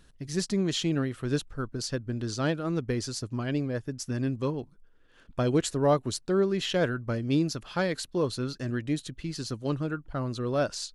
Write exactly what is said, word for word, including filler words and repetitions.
Existing machinery for this purpose had been designed on the basis of mining methods then in vogue, by which the rock was thoroughly shattered by means of high explosives and reduced to pieces of one hundred pounds or less.